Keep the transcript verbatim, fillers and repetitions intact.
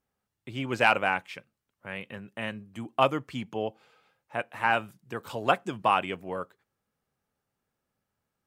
he was out of action, right? And and do other people have, have their collective body of work